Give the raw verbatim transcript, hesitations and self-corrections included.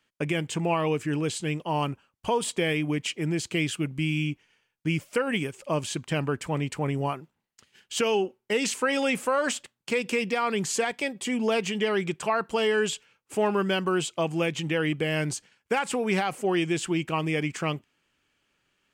again tomorrow if you're listening on post day, which in this case would be the thirtieth of September, twenty twenty-one. So Ace Frehley first, K K Downing second, two legendary guitar players, former members of legendary bands. That's what we have for you this week on the Eddie Trunk